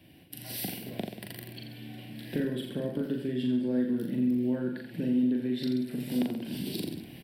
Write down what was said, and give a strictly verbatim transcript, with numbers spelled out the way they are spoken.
There was proper division of labor in the work they individually performed.